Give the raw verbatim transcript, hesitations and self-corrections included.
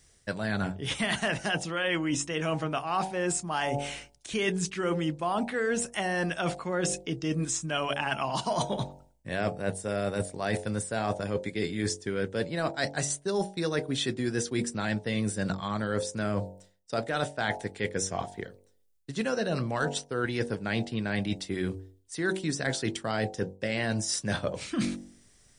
Atlanta. Yeah, that's right. We stayed home from the office. My kids drove me bonkers. And of course, it didn't snow at all. Yeah, that's uh that's life in the South. I hope you get used to it. But, you know, I, I still feel like we should do this week's nine things in honor of snow. So I've got a fact to kick us off here. Did you know that on March thirtieth of nineteen ninety-two, Syracuse actually tried to ban snow?